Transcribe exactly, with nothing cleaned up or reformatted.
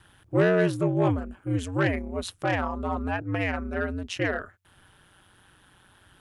Where is the woman whose ring was found on that man there in the chair?"